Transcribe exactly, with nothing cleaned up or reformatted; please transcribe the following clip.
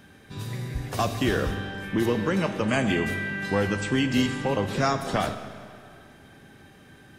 Up here, we will bring up the menu, where the three D photo CapCut.